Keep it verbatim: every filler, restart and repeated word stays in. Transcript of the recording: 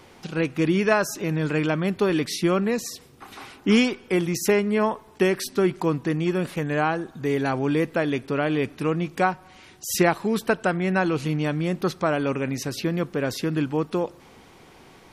requeridas en el reglamento de elecciones y el diseño, texto y contenido en general de la boleta electoral electrónica se ajusta también a los lineamientos para la organización y operación del voto